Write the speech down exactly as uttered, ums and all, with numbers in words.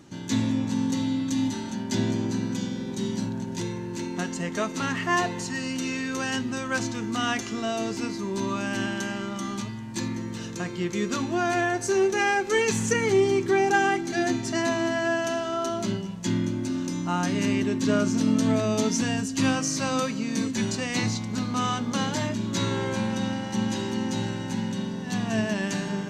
I take off my hat to you and the rest of my clothes as well. I give you the words of every secret I could tell. I ate a dozen roses just so you could taste them on my breath.